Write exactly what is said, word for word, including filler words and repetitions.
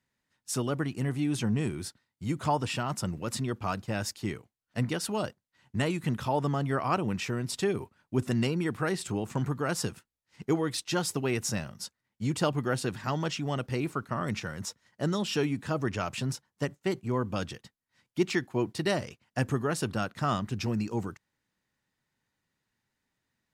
Celebrity interviews or news, you call the shots on what's in your podcast queue. And guess what? Now you can call them on your auto insurance too with the Name Your Price tool from Progressive. It works just the way it sounds. You tell Progressive how much you want to pay for car insurance, and they'll show you coverage options that fit your budget. Get your quote today at progressive dot com to join the over